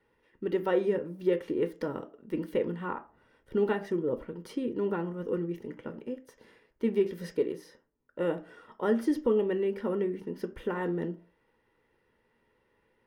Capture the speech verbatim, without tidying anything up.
Men det varierer virkelig efter, hvilken fag man har. For nogle gange skal du møde op klokken ti, nogle gange har du været undervisning klokken et. Det er virkelig forskelligt. Uh, og alle tidspunkter, man ikke har undervisning, så plejer man